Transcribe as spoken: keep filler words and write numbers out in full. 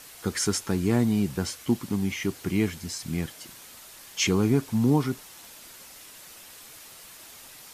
как состоянии, доступном еще прежде смерти. Человек может